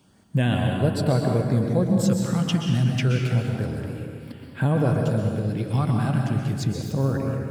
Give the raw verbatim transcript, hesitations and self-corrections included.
Now, let's talk about the importance of project manager accountability. How that accountability automatically gives you authority